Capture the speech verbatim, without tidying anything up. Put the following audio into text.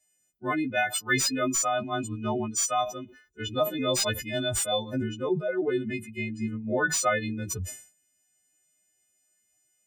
Running backs racing down the sidelines with no one to stop them. There's nothing else like the N F L, and there's no better way to make the games even more exciting than to